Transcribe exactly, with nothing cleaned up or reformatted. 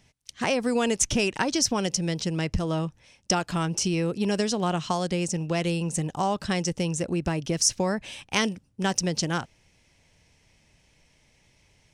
Hi, everyone. It's Kate. I just wanted to mention my pillow dot com to you. You know, there's a lot of holidays and weddings and all kinds of things that we buy gifts for, and not to mention us.